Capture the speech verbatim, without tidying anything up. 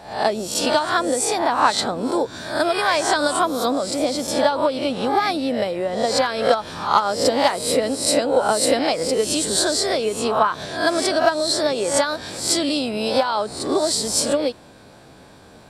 呃，以提高他们的现代化程度。那么另外一项呢，川普总统之前是提到过一个一万亿美元的这样一个呃整改全全国呃全美的这个基础设施的一个计划。那么这个办公室呢，也将致力于要落实其中的。